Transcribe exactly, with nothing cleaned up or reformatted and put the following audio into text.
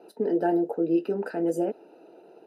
in deinem Kollegium keine Selbst